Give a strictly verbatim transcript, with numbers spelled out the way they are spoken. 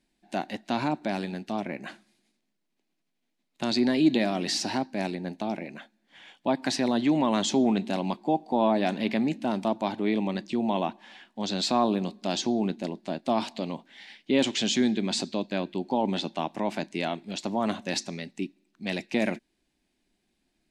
että, että tämä on häpeällinen tarina. Tämä on siinä ideaalissa häpeällinen tarina. Vaikka siellä on Jumalan suunnitelma koko ajan, eikä mitään tapahdu ilman, että Jumala on sen sallinut tai suunnitellut tai tahtonut. Jeesuksen syntymässä toteutuu kolmesataa profetiaa, joista Vanha testamentti meille kertoo.